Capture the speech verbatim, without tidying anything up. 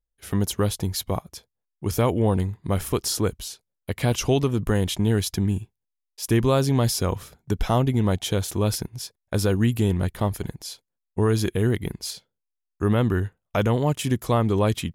from its resting spot. Without warning, my foot slips. I catch hold of the branch nearest to me. Stabilizing myself, the pounding in my chest lessens as I regain my confidence. Or is it arrogance? Remember, I don't want you to climb the lychee